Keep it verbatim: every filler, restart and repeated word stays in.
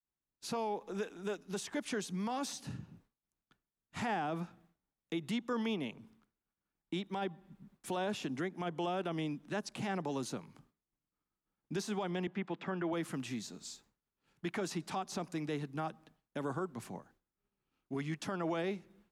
So the, the, the scriptures must have a deeper meaning. Eat my flesh and drink my blood. I mean, that's cannibalism. This is why many people turned away from Jesus, because he taught something they had not ever heard before. Will you turn away